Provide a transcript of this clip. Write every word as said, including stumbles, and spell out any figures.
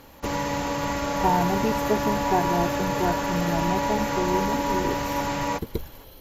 Cada modista se encarga de puntuar con una nota entre uno y diez.